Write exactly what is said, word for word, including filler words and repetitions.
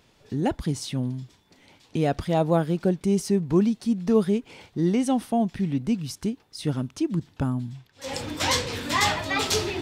La pression. Et après avoir récolté ce beau liquide doré, les enfants ont pu le déguster sur un petit bout de pain.